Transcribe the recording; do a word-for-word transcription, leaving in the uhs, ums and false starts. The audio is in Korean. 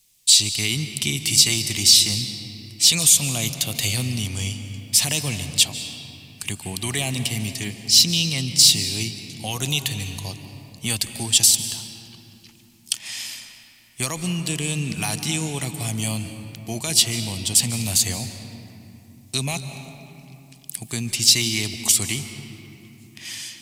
지계 인기 디제이들이신 싱어송라이터 대현님의 살에 걸린 척, 그리고 노래하는 개미들 싱잉앤츠의 어른이 되는 것 이어듣고 오셨습니다. 여러분들은 라디오라고 하면 뭐가 제일 먼저 생각나세요? 음악? 혹은 디제이의 목소리?